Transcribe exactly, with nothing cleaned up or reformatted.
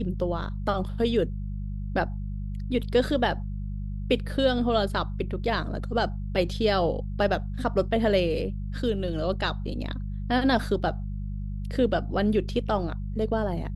อิ่มตัวต้องค่อยหยุดแบบหยุดก็คือแบบปิดเครื่องโทรศัพท์ปิดทุกอย่างแล้วก็แบบไปเที่ยวไปแบบขับรถไปทะเลคืนหนึ่งแล้วก็กลับอย่างเงี้ยนั่นน่ะคือแบบคือแบบวันหยุดที่ตองอ่ะเรียกว่าอะไรอ่ะ